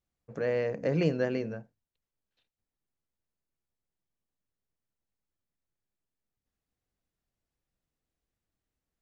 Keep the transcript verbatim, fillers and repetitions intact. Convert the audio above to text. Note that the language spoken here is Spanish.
Siempre es linda, es linda.